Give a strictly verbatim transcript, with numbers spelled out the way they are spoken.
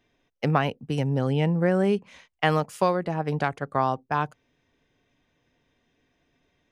It might be a million, really, and look forward to having Doctor Grall back